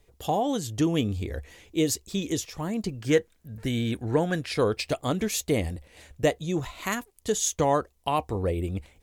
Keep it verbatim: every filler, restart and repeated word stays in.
Paul is doing here is he is trying to get the Roman church to understand that you have to start operating